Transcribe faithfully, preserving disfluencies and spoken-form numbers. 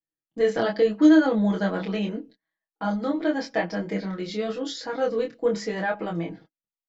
Des de la caiguda del Mur de Berlín, el nombre d'estats antireligiosos s'ha reduït considerablement.